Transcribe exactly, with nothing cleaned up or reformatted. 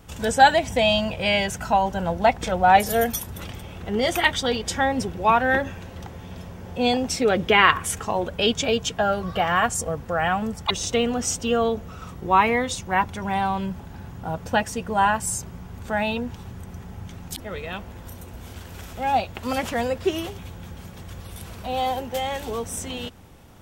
This other thing is called an electrolyzer, and this actually turns water into a gas called H H O gas, or brown. There's stainless steel wires wrapped around a plexiglass frame. Here we go. All right, I'm gonna turn the key and then we'll see.